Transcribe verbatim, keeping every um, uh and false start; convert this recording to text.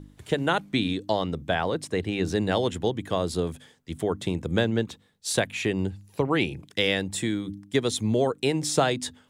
cannot be on the ballots, that he is ineligible because of the fourteenth Amendment, Section three. And to give us more insight